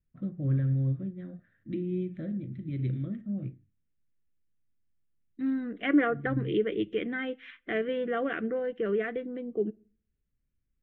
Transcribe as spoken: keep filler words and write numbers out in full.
Cơ hội là ngồi với nhau đi tới những cái địa điểm mới thôi. Ừ, em là Ừ. đồng ý với ý kiến này, tại vì lâu lắm rồi kiểu gia đình mình cũng